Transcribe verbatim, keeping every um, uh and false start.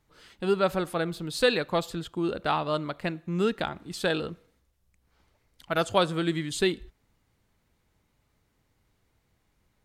Jeg ved i hvert fald fra dem, som sælger kosttilskud, at der har været en markant nedgang i salget. Og der tror jeg selvfølgelig, vi vil se